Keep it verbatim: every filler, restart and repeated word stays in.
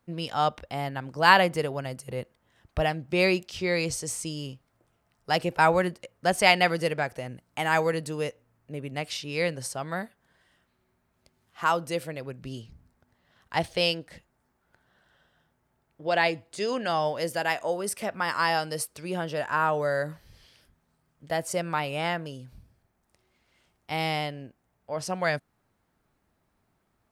me up, and I'm glad I did it when I did it. But I'm very curious to see, like, if I were to, let's say I never did it back then, and I were to do it maybe next year in the summer, how different it would be. I think what I do know is that I always kept my eye on this three hundred hour that's in Miami and or somewhere in